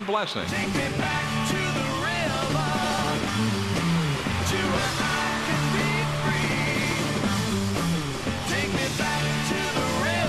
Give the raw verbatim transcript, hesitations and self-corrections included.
blessing. Take me back to the river, to where I can be free. Take me back to the river.